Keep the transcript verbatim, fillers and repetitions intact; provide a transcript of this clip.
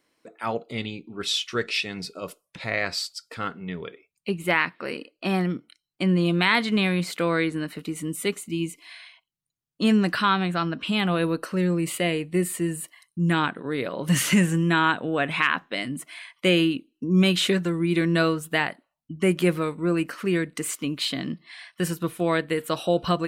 without any restrictions of past continuity. Exactly. And in the imaginary stories in the fifties and sixties, in the comics on the panel, it would clearly say, this is not real. This is not what happens. They make sure the reader knows that they give a really clear distinction. This is before it's a whole public